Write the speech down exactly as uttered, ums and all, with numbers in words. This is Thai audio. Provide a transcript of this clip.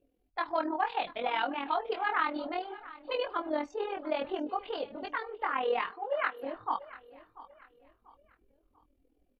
แต่คนเขาก็เห็นไปแล้วไงเขาคิดว่าร้านนี้ไม่ไม่มีความมืออาชีพเลยพิมพ์ก็ผิดดูไม่ตั้งใจอ่ะเขาไม่อยากซื้อของ